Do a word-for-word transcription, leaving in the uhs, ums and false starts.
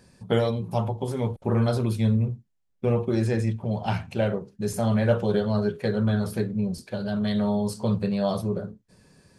pero tampoco se me ocurre una solución que uno pudiese decir como, ah, claro, de esta manera podríamos hacer que haya menos fake news, que haya menos contenido basura.